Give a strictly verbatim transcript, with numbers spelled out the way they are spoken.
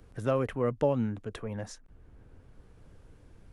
as though it were a bond between us.